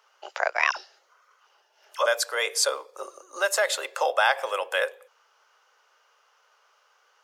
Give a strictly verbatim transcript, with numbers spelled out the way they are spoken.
program. Well, that's great. So let's actually pull back a little bit.